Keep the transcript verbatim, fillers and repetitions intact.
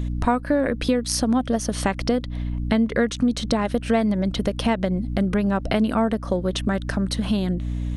Parker appeared somewhat less affected and urged me to dive at random into the cabin and bring up any article which might come to hand.